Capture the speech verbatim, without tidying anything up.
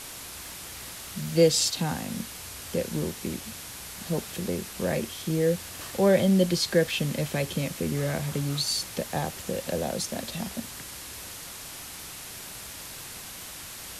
this time that will be hopefully right here, or in the description if I can't figure out how to use the app that allows that to happen.